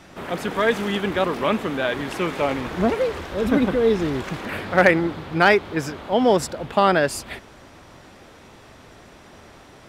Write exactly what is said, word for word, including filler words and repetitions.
I'm surprised we even got a run from that. He was so tiny. Right? That's pretty crazy. All right, night is almost upon us.